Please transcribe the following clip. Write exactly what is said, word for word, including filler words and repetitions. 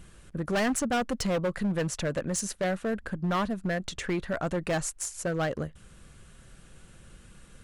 But a glance about the table convinced her that Missus Fairford could not have meant to treat her other guests so lightly.